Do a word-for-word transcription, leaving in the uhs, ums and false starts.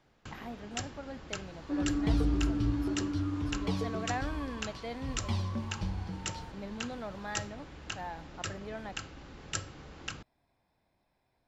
Ay, no recuerdo el término, pero al final sí, se lograron meter en, en, en el mundo normal, ¿no? O sea, aprendieron a